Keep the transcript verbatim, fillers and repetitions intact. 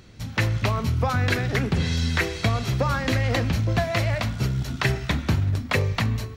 Confinement.